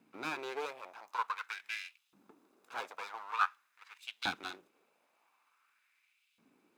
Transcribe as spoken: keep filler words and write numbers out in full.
หน้านี้ก็ยังเห็นทำตัวปกติดีใครจะไปรู้ล่ะว่าเธอคิดแบบนั้น